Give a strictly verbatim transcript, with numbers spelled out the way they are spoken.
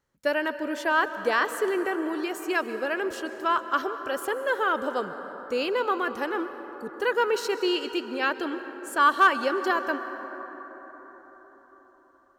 वितरणपुरुषात् gas cylinder मूल्यस्य विवरणं श्रुत्वा अहं प्रसन्नः अभवम्। तेन मम धनं कुत्र गमिष्यति इति ज्ञातुं साहाय्यं जातम्।